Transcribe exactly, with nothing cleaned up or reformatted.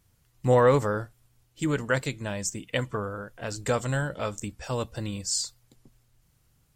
Moreover, he would recognize the emperor as governor of the Peloponnese.